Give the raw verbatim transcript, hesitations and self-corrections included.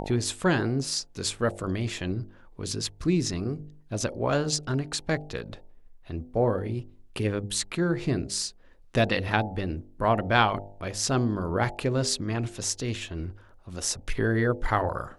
To his friends, this reformation was as pleasing as it was unexpected, and Borri gave obscure hints that it had been brought about by some miraculous manifestation of a superior power.